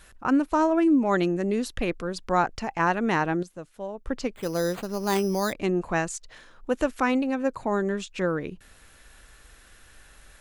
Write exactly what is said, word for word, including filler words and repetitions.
On the following morning, the newspapers brought to Adam Adams the full particulars of the Langmore inquest with the finding of the coroner's jury.